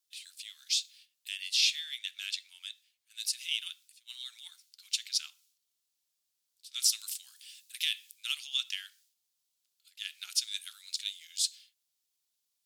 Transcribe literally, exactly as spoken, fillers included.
your viewers, and it's sharing that magic moment and then saying, hey, you know what, if you want to learn more, go check us out. So that's number four. And again, not a whole lot there. Again, not something that everyone's going to use.